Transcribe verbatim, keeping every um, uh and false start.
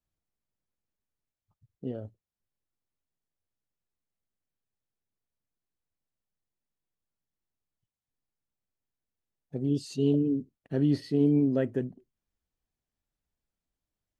Yeah. Have you seen have you seen like the